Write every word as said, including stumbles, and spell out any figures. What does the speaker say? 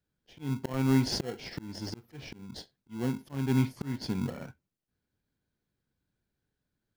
Searching in binary search trees is efficient. You won't find any fruit in there.